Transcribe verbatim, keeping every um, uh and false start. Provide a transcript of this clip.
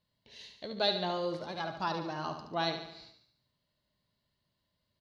Everybody knows I got a potty mouth, right?